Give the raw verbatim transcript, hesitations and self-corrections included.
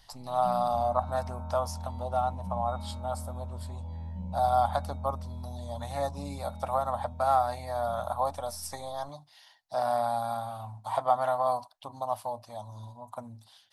ان انا اروح نادي وبتاع، بس كان بعيد عني فما عرفتش ان انا استمر فيه. آه حتى برضه ان يعني هي دي اكتر هواية انا بحبها، هي هوايتي الاساسية يعني. آه بحب اعملها بقى طول ما انا فاضي، يعني ممكن